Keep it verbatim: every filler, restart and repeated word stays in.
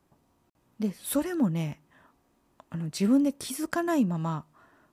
でそれもねあの自分で気づかないまま